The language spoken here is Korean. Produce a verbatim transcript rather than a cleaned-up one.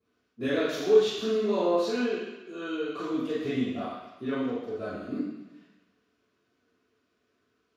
내가 주고 싶은 것을 그분께 드린다 이런 것보다는